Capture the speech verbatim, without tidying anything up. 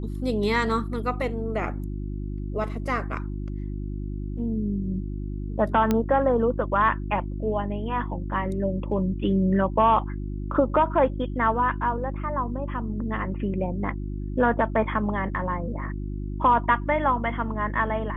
อย่างเงี้ยเนาะมันก็เป็นแบบวัฏจักรอ่ะอืมแต่ตอนนี้ก็เลยรู้สึกว่าแอบกลัวในแง่ของการลงทุนจริงแล้วก็คือก็เคยคิดนะว่าเอาแล้วถ้าเราไม่ทำงานฟรีแลนซ์น่ะเราจะไปทำงานอะไรอ่ะพอตักได้ลองไปทำงานอะไรหลาย